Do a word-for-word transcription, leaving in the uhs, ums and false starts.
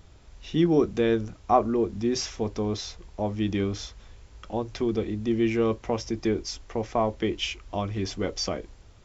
He would then upload these photos or videos onto the individual prostitute's profile page on his website